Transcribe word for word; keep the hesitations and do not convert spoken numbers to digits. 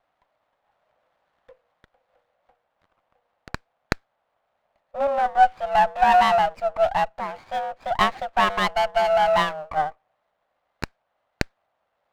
Numebotile gblɔla le dzogo etɔ̃ si ŋuti afɔkpa amadede le la ŋgɔ.